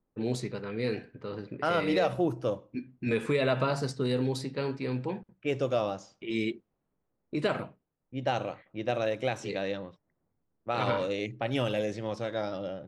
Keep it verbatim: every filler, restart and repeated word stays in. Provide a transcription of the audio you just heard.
música también. Entonces, Ah, mirá, eh, justo. m- me fui a La Paz a estudiar música un tiempo ¿Qué tocabas? y guitarra. Guitarra, guitarra de clásica, Sí. digamos. Va, o Ajá. de española le decimos acá.